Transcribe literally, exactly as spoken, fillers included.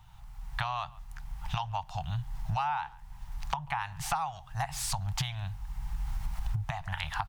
ก็ลองบอกผมว่าต้องการเศร้าและสมจริงแบบไหนครับ